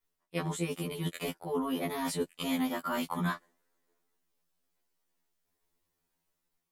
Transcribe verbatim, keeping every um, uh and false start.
ja musiikin jytke kuului enää sykkeenä ja kaikuna.